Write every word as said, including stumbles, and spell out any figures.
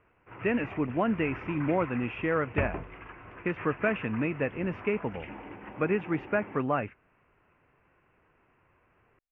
Dennis would one day see more than his share of death. His profession made that inescapable, but his respect for life